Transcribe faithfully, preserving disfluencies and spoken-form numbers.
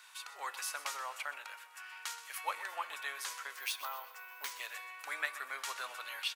or to some other alternative. If what you're wanting to do is improve your smile, we get it. We make removable dental veneers.